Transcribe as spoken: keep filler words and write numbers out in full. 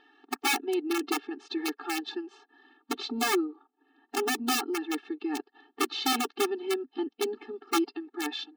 It made no difference to her conscience, which knew and would not let her forget that she had given him an incomplete impression.